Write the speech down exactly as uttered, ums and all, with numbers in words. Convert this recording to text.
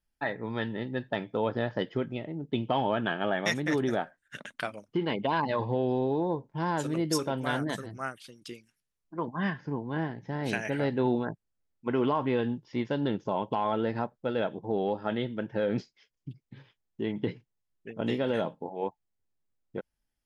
ใช่มันมันแต่งตัวใช่ไหมใส่ชุดเงี้ยเอ้ยมันติงต้องบอกว่าหนังอะไรวะไม่ดูดีกว่า ครับผมที่ไหนได้โอ้โหพลาดสนุกไม่ได้ดูตสนุกมากอนนั้นน่ะสนุกมากจริงสนุกมากสนุกมากใช่ๆใช่ครับ ก็เลยดูมามาดูรอบเดียวซีซั่นหนึ่งสองต่อกันเลยครับก็เลยแบบโอ้โหคราวนี้บันเทิงจริงจริงจตอนนี้ริงๆครับก็เลยแบบโอ้โห